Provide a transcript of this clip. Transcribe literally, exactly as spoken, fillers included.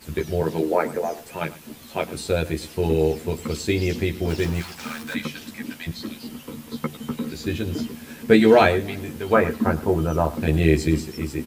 It's a bit more of a white glove type type of service for, for, for senior people within the organisation to give them instant decisions. But you're right, I mean, the way it's transformed in the last ten years is, is it